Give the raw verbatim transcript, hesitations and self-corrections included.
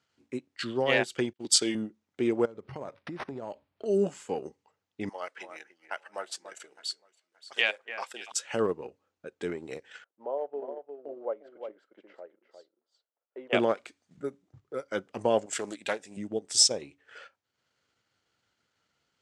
it drives yeah. people to be aware of the product. Disney are awful, in my opinion, at promoting their films. I think, yeah, yeah, I think yeah. they're terrible at doing it. Marvel, Marvel always produce good trailers. Even yeah. like the, a, a Marvel film that you don't think you want to see.